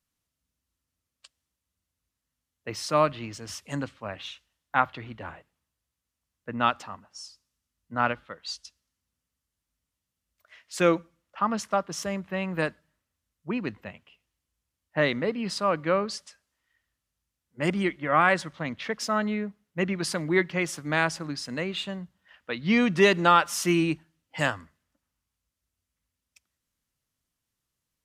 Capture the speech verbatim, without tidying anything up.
They saw Jesus in the flesh after he died, but not Thomas, not at first. So Thomas thought the same thing that we would think. Hey, maybe you saw a ghost. Maybe your, your eyes were playing tricks on you. Maybe it was some weird case of mass hallucination, but you did not see him.